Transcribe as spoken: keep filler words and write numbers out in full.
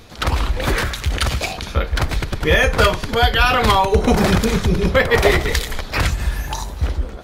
Fuck. Get the fuck out of my way.